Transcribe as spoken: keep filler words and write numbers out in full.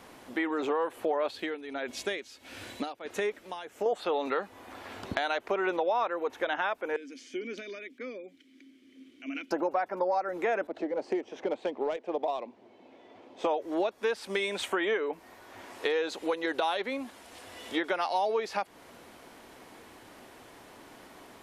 be reserved for us here in the United States. Now, if I take my full cylinder and I put it in the water, what's going to happen is as soon as I let it go, I'm going to have to go back in the water and get it, but you're going to see it's just going to sink right to the bottom. So what this means for you is when you're diving, you're going to always have